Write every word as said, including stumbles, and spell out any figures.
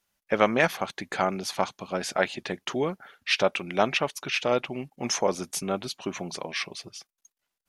Er war mehrfach Dekan des Fachbereichs Architektur, Stadt- und Landschaftsgestaltung und Vorsitzender des Prüfungsausschusses.